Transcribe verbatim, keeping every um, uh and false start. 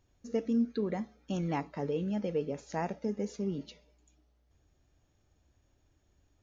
de pintura en la Academia de Bellas Artes de Sevilla.